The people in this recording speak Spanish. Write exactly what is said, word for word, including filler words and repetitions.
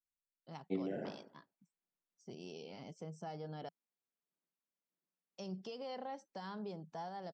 La Y nada, colmena. Sí, ese ensayo no era. ¿En qué guerra está ambientada la